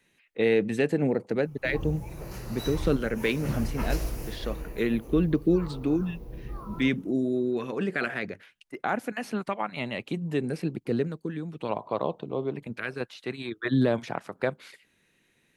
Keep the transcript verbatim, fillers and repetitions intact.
آآ بالذات إن المرتبات بتاعتهم بتوصل لأربعين وخمسين ألف في الشهر. الcold calls دول بيبقوا هاقول لِك على حاجة، ت عارفة الناس اللي طبعًا يعني أكيد الناس اللي بتكلمنا كل يوم بتوع العقارات، اللي هو بيقول لِك أنتِ عايزة تشتري فيلا مش عارفة بكام.